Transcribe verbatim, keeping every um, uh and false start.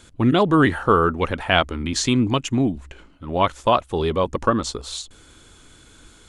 When Melbury heard what had happened, he seemed much moved, and walked thoughtfully about the premises.